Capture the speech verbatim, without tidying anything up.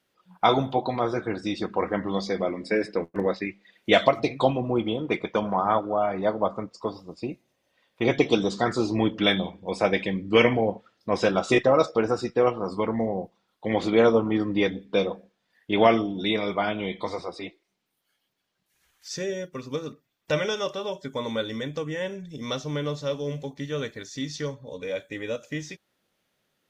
hago un poco más de ejercicio, por ejemplo, no sé, baloncesto o algo así, y aparte como muy bien, de que tomo agua y hago bastantes cosas así, fíjate que el descanso es muy pleno, o sea, de que duermo, no sé, las siete horas, pero esas siete horas las duermo como si hubiera dormido un día entero. Igual ir al baño y cosas así. Sí, por supuesto. También lo he notado que cuando me alimento bien y más o menos hago un poquillo de ejercicio o de actividad física,